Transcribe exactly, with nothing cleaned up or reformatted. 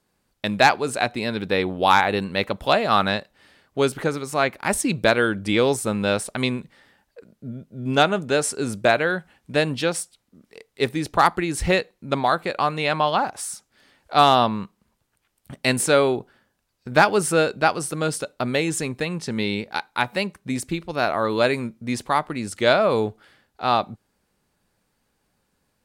And that was, at the end of the day, why I didn't make a play on it, was because it was like, I see better deals than this. I mean, none of this is better than just if these properties hit the market on the M L S. Um, and so that was the, that was the most amazing thing to me. I, I think these people that are letting these properties go, uh,